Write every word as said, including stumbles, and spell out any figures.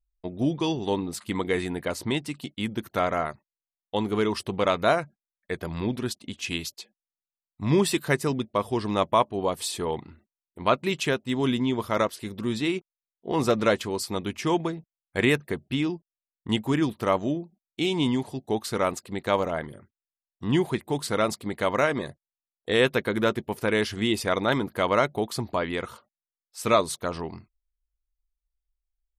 Google, лондонские магазины косметики и доктора. Он говорил, что борода — это мудрость и честь. Мусик хотел быть похожим на папу во всем. В отличие от его ленивых арабских друзей, он задрачивался над учебой, редко пил, не курил траву и не нюхал кок с иранскими коврами. Нюхать кок с иранскими коврами — это когда ты повторяешь весь орнамент ковра коксом поверх. Сразу скажу.